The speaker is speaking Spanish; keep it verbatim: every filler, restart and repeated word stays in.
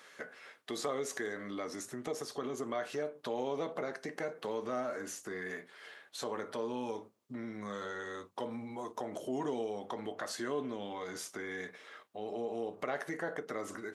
Tú sabes que en las distintas escuelas de magia, toda práctica, toda, este, sobre todo mm, eh, con- conjuro o convocación o, este, o, o- o práctica que, tras-